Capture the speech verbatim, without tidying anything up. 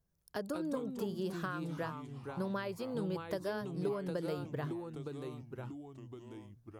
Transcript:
ꯑꯗꯨꯝ ꯅꯨꯡꯇꯤꯒꯤ ꯍꯥꯡꯕ꯭ꯔꯥ? ꯅꯣꯡꯃꯥꯏꯖꯤꯡ ꯅꯨꯃꯤꯠꯇꯒ ꯂꯣꯟꯕ ꯂꯩꯕ꯭ꯔꯥ?